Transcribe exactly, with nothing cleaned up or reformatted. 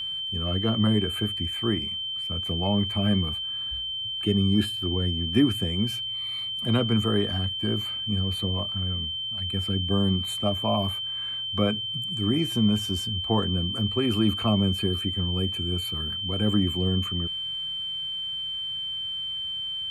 You know, I got married at fifty-three, so that's a long time of getting used to the way you do things. And I've been very active, you know, so I, I guess I burn stuff off. But the reason this is important, and, and please leave comments here if you can relate to this or whatever you've learned from your